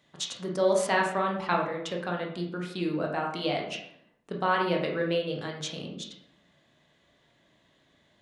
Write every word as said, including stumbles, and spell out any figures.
The dull saffron powder took on a deeper hue about the edge, the body of it remaining unchanged.